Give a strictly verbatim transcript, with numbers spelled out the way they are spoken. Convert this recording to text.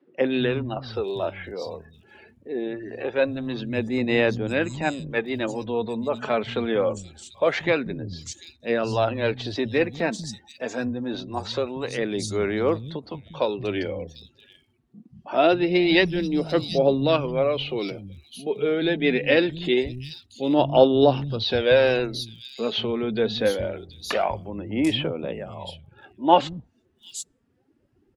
Elleri nasırlaşıyor. Eee, Efendimiz Medine'ye dönerken Medine hududunda karşılıyor. "Hoş geldiniz ey Allah'ın elçisi" derken Efendimiz nasırlı eli görüyor, tutup kaldırıyor. "Hâzihi yedun yuhibbuhallahu ve rasûlüh." Bu öyle bir el ki bunu Allah da sever, Resulü de sever. Ya bunu iyi söyle ya. Nasıl